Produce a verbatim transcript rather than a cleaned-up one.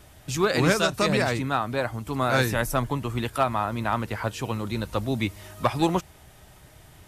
جواء اللي صار فيها الاجتماع امبارح وانتم سي عصام كنتوا في لقاء مع امين عام اتحاد شغل نور الدين الطبوبي بحضور مش